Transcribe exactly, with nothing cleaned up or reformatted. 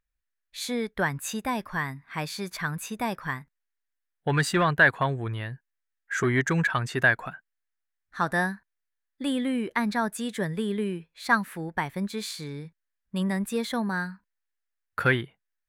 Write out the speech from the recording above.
是短期贷款还是长期贷款？我们希望贷款五年，属于中长期贷款。好的，利率按照基准利率上浮 百分之十， 您能接受吗？可以，